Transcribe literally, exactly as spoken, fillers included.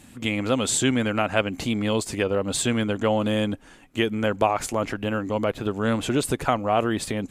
games, I'm assuming they're not having team meals together. I'm assuming they're going in, getting their box lunch or dinner and going back to the room. So just the camaraderie stand,